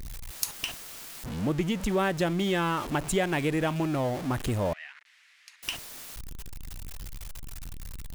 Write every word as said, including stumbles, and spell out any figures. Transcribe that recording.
Muthigiti wa Jamia matianagirira muno makihoya.